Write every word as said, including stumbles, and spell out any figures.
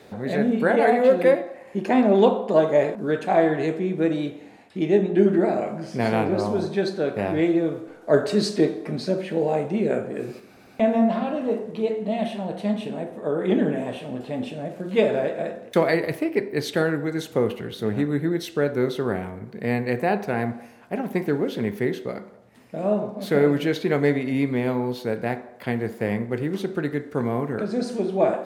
We said, Brett, are you okay? He kind of looked like a retired hippie, but he, he didn't do drugs. No, so no, this no. was just a yeah. creative, artistic, conceptual idea of his. And then how did it get national attention, I, or international attention? I forget. I, I, so I, I think it, it started with his posters. So he would, he would spread those around. And at that time, I don't think there was any Facebook. Oh, okay. So it was just, you know, maybe emails, that, that kind of thing. But he was a pretty good promoter. Because this was what,